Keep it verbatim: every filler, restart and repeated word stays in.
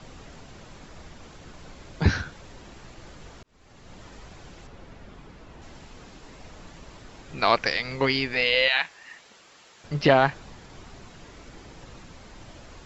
No tengo idea. Ya.